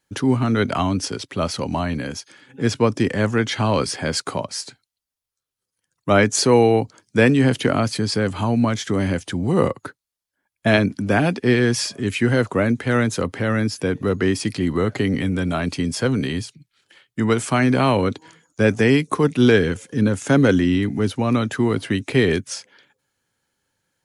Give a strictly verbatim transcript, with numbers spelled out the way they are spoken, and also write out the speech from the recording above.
two hundred ounces plus or minus is what the average house has cost. Right? So then you have to ask yourself, how much do I have to work? And that is, if you have grandparents or parents that were basically working in the nineteen seventies, you will find out that they could live in a family with one or two or three kids